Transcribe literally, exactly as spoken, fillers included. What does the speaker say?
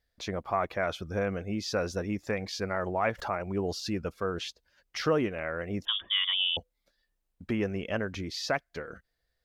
watching a podcast with him, and he says that he thinks in our lifetime we will see the first trillionaire, and he will be in the energy sector.